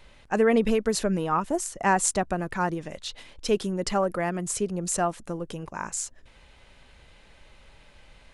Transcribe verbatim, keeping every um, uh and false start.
"Are there any papers from the office?" asked Stepan Arkadyevitch, taking the telegram and seating himself at the looking-glass.